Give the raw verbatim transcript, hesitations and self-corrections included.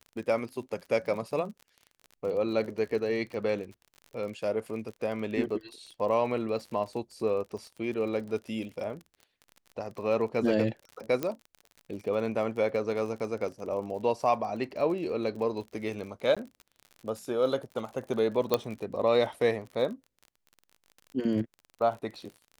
بتعمل صوت تكتكة مثلا، فيقول لك ده كده ايه كبالن. آه، مش عارف انت بتعمل ايه، مم. بدوس فرامل بسمع صوت ص- تصفير، يقول لك ده تيل، فاهم؟ انت هتغيره كذا كذا ايوه. كذا كذا، الكبالن تعمل فيها كذا كذا كذا كذا. لو الموضوع صعب عليك قوي يقول لك برضه اتجه لمكان، بس يقول لك انت محتاج تبقى ايه برضه عشان تبقى رايح فاهم فاهم، مم. رايح تكشف.